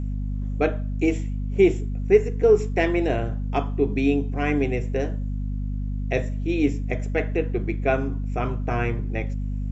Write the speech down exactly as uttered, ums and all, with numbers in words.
But is his physical stamina up to being Prime Minister, as he is expected to become sometime next